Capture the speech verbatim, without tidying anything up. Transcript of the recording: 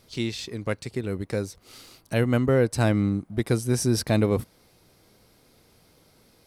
quiche in particular, because I remember a time, because this is kind of a